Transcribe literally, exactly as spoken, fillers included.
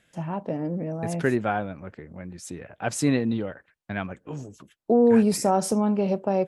to happen in real life. It's pretty violent looking when you see it. I've seen it in New York and I'm like, oh, oh, you saw someone get hit by a